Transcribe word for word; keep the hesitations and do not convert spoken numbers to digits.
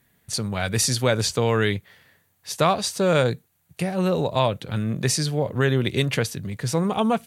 somewhere. This is where the story starts to get a little odd, and this is what really, really interested me, because on, on my